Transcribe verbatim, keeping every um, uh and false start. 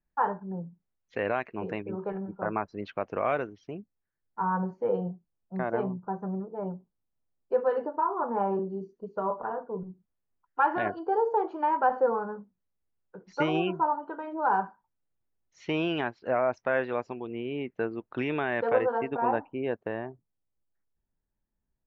Para também. Será que não tem Pelo vinte, que ele me falou. farmácia vinte e quatro horas, assim? Ah, não sei. Não sei, Caramba. não faço a mínima ideia. Porque foi ele que falou, né? Ele disse que só para tudo. Mas É, é interessante, né, Barcelona? Todo mundo sim, fala muito bem de lá. sim, as, as praias de lá são bonitas, o clima é Você gostou das parecido com o praias? daqui até.